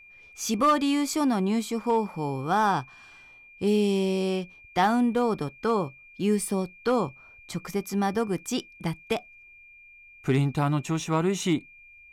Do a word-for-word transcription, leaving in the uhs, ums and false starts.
死亡理由書の入手方法は、えー、ダウンロードと郵送と直接窓口だって。プリンターの調子悪いし、